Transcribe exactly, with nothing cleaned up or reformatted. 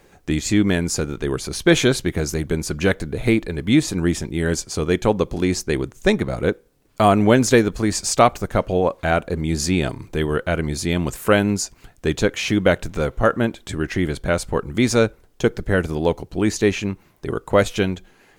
The two men said that they were suspicious because they'd been subjected to hate and abuse in recent years, so they told the police they would think about it. On Wednesday, the police stopped the couple at a museum. They were at a museum with friends. They took Xu back to the apartment to retrieve his passport and visa, took the pair to the local police station. They were questioned.